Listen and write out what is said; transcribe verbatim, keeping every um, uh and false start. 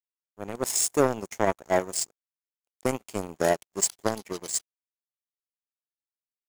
When I was still in the truck, I was thinking that this plunger was